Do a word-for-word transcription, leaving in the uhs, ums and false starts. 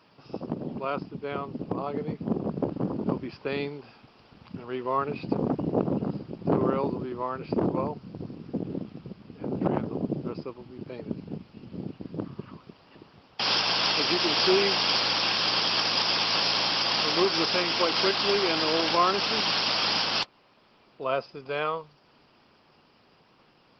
blasted down mahogany. They'll be stained and revarnished. Two rails will be varnished as well. And the transom, the rest of it will be painted. As you can see, removes the paint quite quickly and the old varnishes. Blasted down.